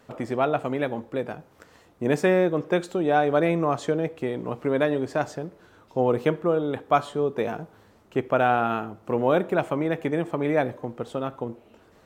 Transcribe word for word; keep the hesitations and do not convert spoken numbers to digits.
participar la familia completa. Y en ese contexto ya hay varias innovaciones que no es primer año que se hacen, como por ejemplo el espacio T E A, que es para promover que las familias que tienen familiares con personas con